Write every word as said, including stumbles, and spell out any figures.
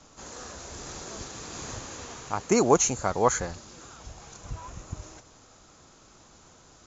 а ты очень хорошая